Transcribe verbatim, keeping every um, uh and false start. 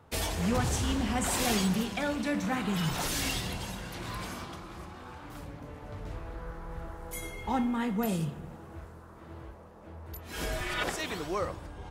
Your team has slain the Elder Dragon. On my way. Saving the world.